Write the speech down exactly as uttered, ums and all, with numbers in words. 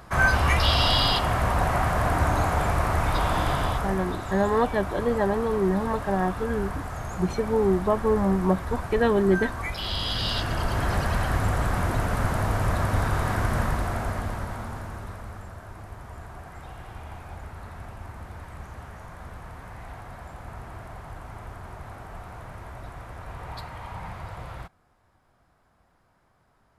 انا انا ماما كانت بتقولي زمان ان هما كانوا على طول بيسيبوا بابهم مفتوح كده، واللي ده